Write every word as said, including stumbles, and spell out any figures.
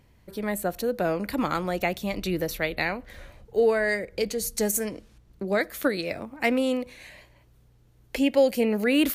working myself to the bone. Come on, like, I can't do this right now. Or it just doesn't work for you. I mean, people can read